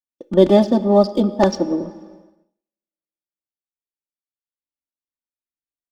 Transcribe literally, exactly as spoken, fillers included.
The desert was impassable.